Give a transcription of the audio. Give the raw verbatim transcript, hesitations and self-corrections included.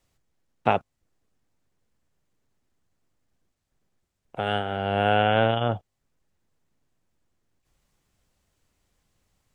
ครับอ่า